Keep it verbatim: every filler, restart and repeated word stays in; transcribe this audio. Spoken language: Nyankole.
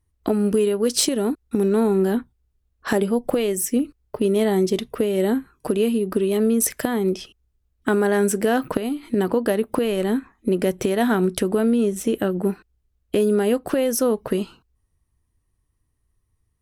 Omu bwire bw'ekiro munonga hariho okwezi kwine erangi erikwera kuri ahaiguru y'amaizi kandi amaranzi gaakwe nago garikwera nigateera aha mutwe gw'amaizi ago. Enyuma y'okwezi okwe